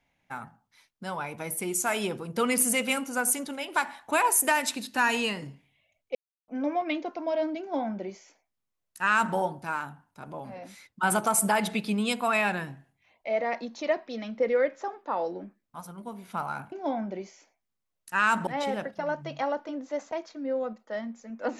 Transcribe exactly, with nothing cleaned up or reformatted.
Tá. Não, aí vai ser isso aí. Eu vou- Então, nesses eventos assim, tu nem vai. Qual é a cidade que tu tá aí? No momento eu tô morando em Londres. Ah, bom, tá, tá bom. É. Mas a tua cidade pequenininha qual era? Era Itirapina, interior de São Paulo. Nossa, eu nunca ouvi falar. Em Londres. Ah, bom, É, tira. porque ela tem, ela tem dezessete mil habitantes, então